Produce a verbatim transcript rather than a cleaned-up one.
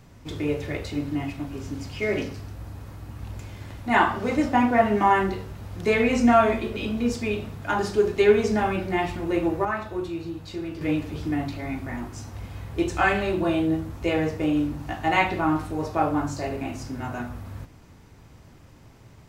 to be a threat to international peace and security. Now, with this background in mind, there is no, it, it needs to be understood that there is no international legal right or duty to intervene for humanitarian grounds. It's only when there has been an act of armed force by one state against another.